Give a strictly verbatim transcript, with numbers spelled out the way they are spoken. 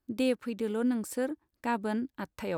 दे फैदोल' नोंसोर गाबोन आठथायाव।